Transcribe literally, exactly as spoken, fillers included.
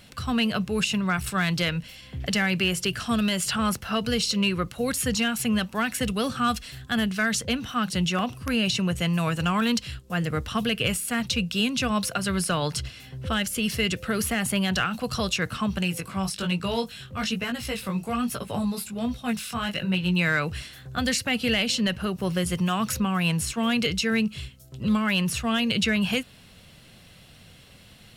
upcoming abortion referendum. A Derry-based economist has published a new report suggesting that Brexit will have an adverse impact on job creation within Northern Ireland, while the Republic is set to gain jobs as a result. Five seafood processing and aquaculture companies across Donegal are to benefit from grants of almost one point five million euro. And there's speculation the Pope will visit Knox Marian Shrine during Marian Shrine during his